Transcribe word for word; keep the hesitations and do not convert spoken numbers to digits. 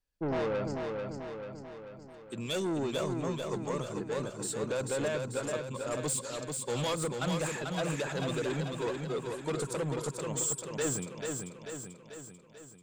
دماغه دماغه جبار، خلي بالك. بس هو ده ده لاعب ده. بص بص هو معظم انجح انجح المدربين في كرة القدم بخط النص. لازم لازم لازم لازم